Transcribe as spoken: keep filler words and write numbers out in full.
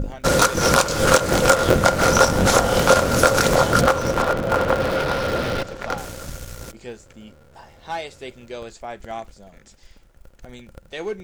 because the highest they can go is five drop zones. I mean, they wouldn't